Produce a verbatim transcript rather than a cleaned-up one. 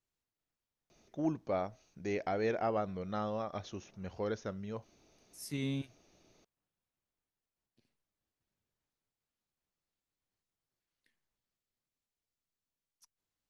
Culpa de haber abandonado a, a sus mejores amigos. Sí,